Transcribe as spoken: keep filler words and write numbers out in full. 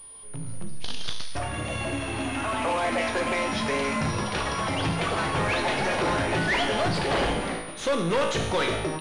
So no chip coin.